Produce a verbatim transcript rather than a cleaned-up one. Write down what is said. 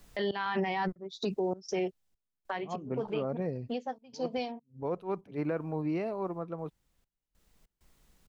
चलना, नया दृष्टिकोण से सारी हाँ चीजों को बिल्कुल, देखना, अरे ये सारी बहुत चीजें हैं। बहुत वो थ्रिलर मूवी है, और मतलब